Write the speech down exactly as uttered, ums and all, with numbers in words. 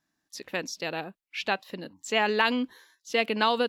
Sequenz, der da stattfindet. Sehr lang, sehr genau wird